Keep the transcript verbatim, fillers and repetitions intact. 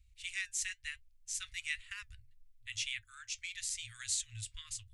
She had said that something had happened, and she had urged me to see her as soon as possible.